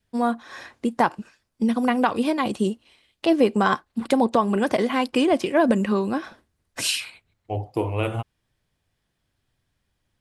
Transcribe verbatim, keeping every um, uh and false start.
ờ, đi tập không năng động như thế này thì cái việc mà trong một tuần mình có thể lên hai ký là chuyện rất là bình thường á. Một tuần lên